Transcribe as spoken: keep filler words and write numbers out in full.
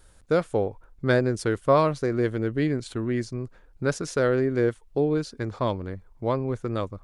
Therefore, men, insofar as they live in obedience to reason, necessarily live always in harmony, one with another.